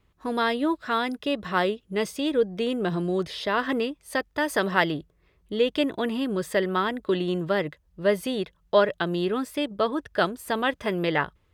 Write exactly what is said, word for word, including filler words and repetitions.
हुमायूँ खान के भाई नसीर उद दीन महमूद शाह ने सत्ता संभाली, लेकिन उन्हें मुसलमान कुलीन वर्ग, वज़ीर और अमीरों से बहुत कम समर्थन मिला।